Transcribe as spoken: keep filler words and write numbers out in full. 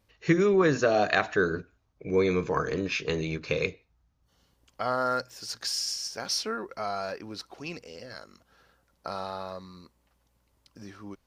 Who was uh, after William of Orange in the U K? Uh, the successor, uh, it was Queen Anne, um, who